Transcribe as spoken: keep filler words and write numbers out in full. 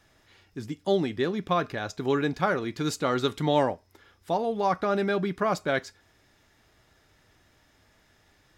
is the only daily podcast devoted entirely to the Stars of Tomorrow. Follow Locked On M L B Prospects